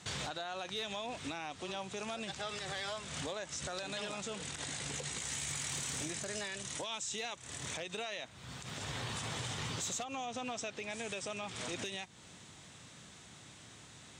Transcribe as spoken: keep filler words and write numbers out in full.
Ada lagi yang mau? Nah, punya Om Firman nih. Om, ya saya Om. Boleh, sekalian aja langsung. Ini seringan. Wah, siap. Hydra ya? Sono, sono, settingannya udah sono, itunya.